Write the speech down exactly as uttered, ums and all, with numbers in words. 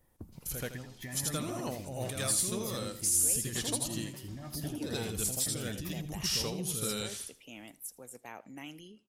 Fait que, finalement, on, on regarde ça, euh, c'est quelque chose qui est beaucoup de, de fonctionnalités, beaucoup de choses. Euh,